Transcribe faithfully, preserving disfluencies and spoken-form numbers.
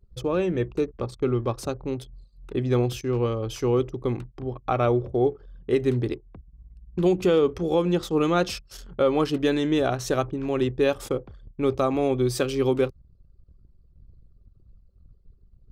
soirée, mais peut-être parce que le Barça compte évidemment sur, heu, sur eux, tout comme pour Araujo et Dembélé. Donc heu, pour revenir sur le match, heu, moi j'ai bien aimé assez rapidement les perfs, notamment de Sergi Roberto